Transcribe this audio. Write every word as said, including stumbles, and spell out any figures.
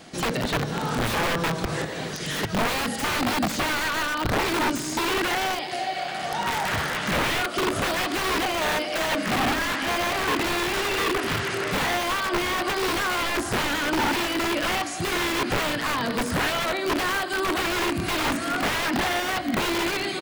Take that shit. Let's take a job in the city. Working for the head of my enemy. I never lost one minute of sleep when I was worried about the way things might have been.